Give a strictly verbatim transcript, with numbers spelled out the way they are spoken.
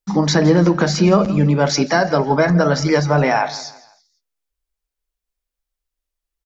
Conseller d'Educació i Universitat del Govern de les Illes Balears.